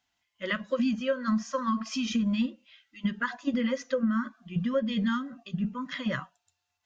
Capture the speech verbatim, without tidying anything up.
Elle approvisionne en sang oxygéné une partie de l'estomac, du duodénum et du pancréas.